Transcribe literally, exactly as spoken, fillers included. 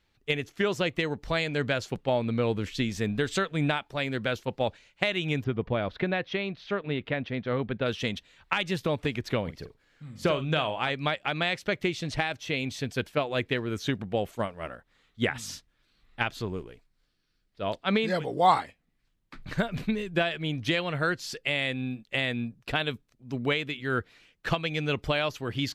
and it feels like they were playing their best football in the middle of their season. They're certainly not playing their best football heading into the playoffs. Can that change? Certainly it can change. I hope it does change. I just don't think it's going to. So, no, I my my expectations have changed since it felt like they were the Super Bowl front runner. Yes, absolutely. So, I mean, yeah, but why? I mean, Jalen Hurts and and kind of the way that you're coming into the playoffs, where he's